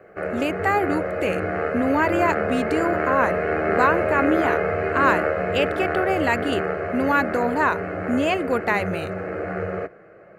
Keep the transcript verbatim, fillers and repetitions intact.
ᱞᱮᱛᱟᱲ ᱨᱩᱯᱛᱮ ᱱᱚᱣᱟ ᱨᱮᱭᱟᱜ ᱵᱤᱰᱟᱹᱣ ᱟᱨ ᱵᱟᱝ ᱠᱟᱹᱢᱤᱭᱟ ᱟᱨ ᱮᱴᱠᱮᱴᱚᱬᱮ ᱞᱟᱹᱜᱤᱫ ᱱᱚᱣᱟ ᱫᱚᱲᱦᱟ ᱧᱮᱞ ᱜᱚᱴᱟᱭ ᱢᱮ ᱾